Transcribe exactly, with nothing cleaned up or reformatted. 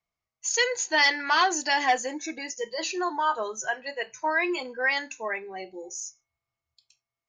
Since then, Mazda has introduced additional models under the Touring and Grand Touring labels.